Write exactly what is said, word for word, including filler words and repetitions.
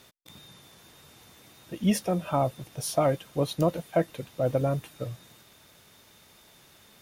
The eastern half of the site was not affected by the landfill.